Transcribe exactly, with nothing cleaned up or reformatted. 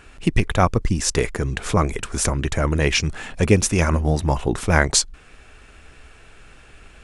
He picked up a pea stick and flung it with some determination against the animal's mottled flanks.